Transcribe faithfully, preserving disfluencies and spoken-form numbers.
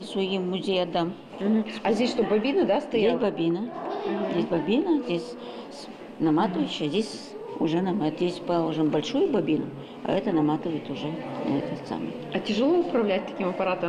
Рисуем музей отдам. Угу. А здесь что, бобина, да, стояла? Здесь бобина. Угу. Здесь бобина, здесь наматывающая, здесь уже наматываем. Здесь положим большую бобину, а это наматывает уже на этот самый. А тяжело управлять таким аппаратом?